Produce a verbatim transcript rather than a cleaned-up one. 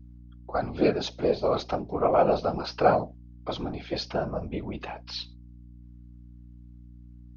Quan ve després de les temporalades de mestral, es manifesta amb ambigüitats.